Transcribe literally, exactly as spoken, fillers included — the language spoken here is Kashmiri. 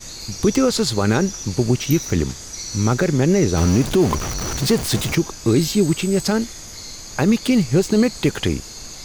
بہٕ تہِ ٲسٕس ونان بہٕ وٕچھ یہ فلم مگر مےٚ نَے زاننٕے توٚگ زِ ژٕ تہِ چھُکھ أزۍ یہ وٕچھنۍ یژھان۔ امہ کنۍ ہیٔژ نہٕ مےٚ ٹکٹٕے۔